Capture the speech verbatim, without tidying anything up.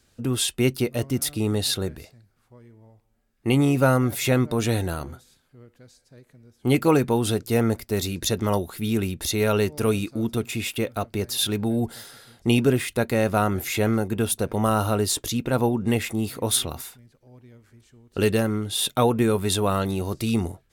Jdu s pěti etickými sliby. Nyní vám všem požehnám. Nikoli pouze těm, kteří před malou chvílí přijali trojí útočiště a pět slibů, nýbrž také vám všem, kdo jste pomáhali s přípravou dnešních oslav. Lidem z audiovizuálního týmu,